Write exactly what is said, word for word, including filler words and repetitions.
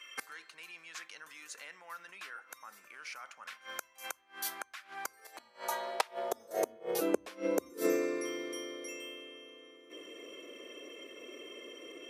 Great Canadian music, interviews, and more in the new year on the Earshot twenty.